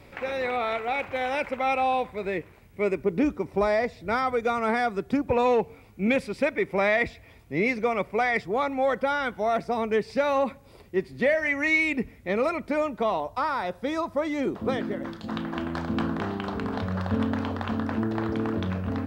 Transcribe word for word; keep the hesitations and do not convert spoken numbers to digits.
Tell you what, right there, that's about all for the for the Paducah flash. Now we're going to have the Tupelo, Mississippi flash, and he's going to flash one more time for us on this show. It's Jerry Reed and a little tune called I Feel For You. Play it, Jerry.